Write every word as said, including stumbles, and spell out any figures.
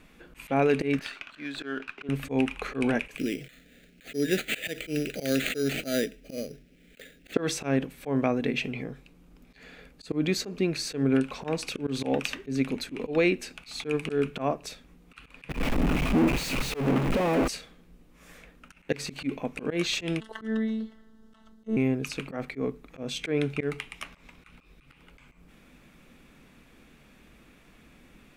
validate user info correctly. So we're just checking our server-side uh, server-side form validation here. So we do something similar. Const result is equal to await server dot oops, server dot execute operation query, and it's a GraphQL uh, string here.